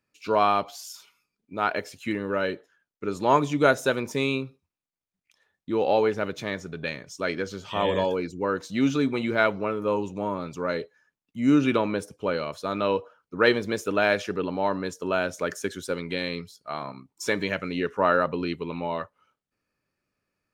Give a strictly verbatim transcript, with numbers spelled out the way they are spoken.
drops, not executing right. But as long as you got seventeen, you'll always have a chance at the dance. Like, that's just how yeah. it always works. Usually when you have one of those ones, right, you usually don't miss the playoffs. I know the Ravens missed it last year, but Lamar missed the last like six or seven games. Um, same thing happened the year prior, I believe, with Lamar.